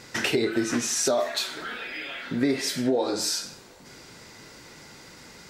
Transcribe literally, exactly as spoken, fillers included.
Kid, this is such... This was...